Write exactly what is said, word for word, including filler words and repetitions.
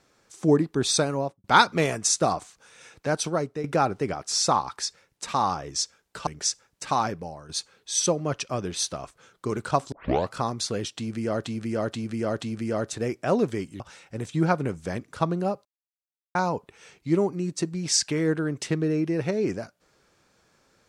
forty percent off Batman stuff. That's right. They got it. They got socks, ties, cufflinks, tie bars, so much other stuff. Go to cufflink.com slash DVR, DVR, DVR, DVR today. Elevate your, and if you have an event coming up, out, you don't need to be scared or intimidated. Hey, that